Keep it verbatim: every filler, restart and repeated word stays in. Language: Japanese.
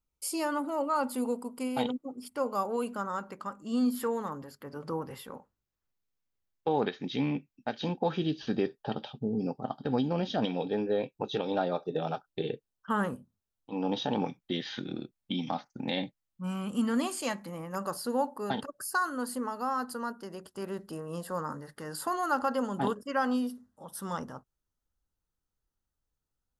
シアの方が中国系のはい。人が多いかなってか印象なんですけど、どうでしょそうですね。人、あ人口比率で言ったら多分多いのかな。でもインドネシアにも全然もちろんいないわけではなくて、う。はい。インドネシアにも一定数いますね。ね、インドネシアってね、なんかすごくたはい。くさんの島が集まってできてるっていう印象なんですけど、その中でもはい。どちらにお住まいだ？